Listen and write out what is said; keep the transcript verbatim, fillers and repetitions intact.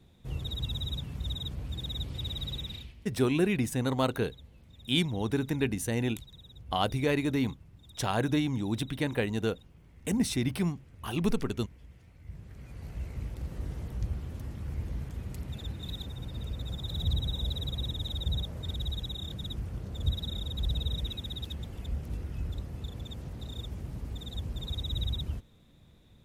Jewellery ഡിസൈനർമാർക്ക് ഈ മോതിരത്തിന്റെ ഡിസൈനിൽ ആധികാരികതയും ചാരുതയും യോജിപ്പിക്കാൻ കഴിഞ്ഞത് എന്നെ ശരിക്കും അത്ഭുതപ്പെടുത്തുന്നു.